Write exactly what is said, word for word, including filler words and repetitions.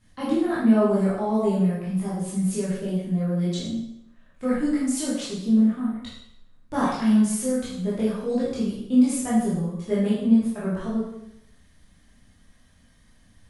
I do not know whether all the Americans have a sincere faith in their religion, for who can search the human heart? But I am certain that they hold it to be indispensable to the maintenance of republic.